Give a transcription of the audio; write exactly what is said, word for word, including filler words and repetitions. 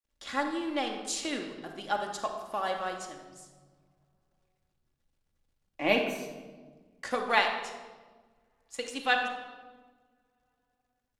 Can you name two of the other top five items? Eggs? Correct. sixty-five percent.